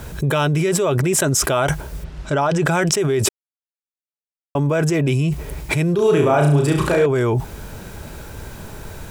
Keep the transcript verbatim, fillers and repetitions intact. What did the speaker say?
गांधीअ जो अग्नि संस्कार राजघाट जे वेझो नवंबर जे ॾींहुं हिंदू रिवाज मूजिबि कयो वियो।